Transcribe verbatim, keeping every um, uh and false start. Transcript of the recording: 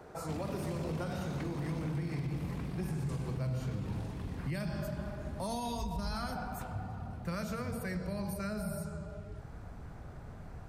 So what is your potential, you human being? This is your potential. Yet, all that treasure, Saint Paul says,